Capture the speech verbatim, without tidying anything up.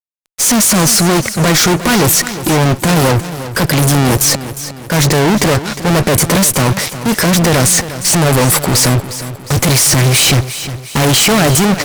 Сосал свой большой палец, и он таял, как леденец. Каждое утро он опять отрастал, и каждый раз с новым вкусом. Потрясающе! А еще один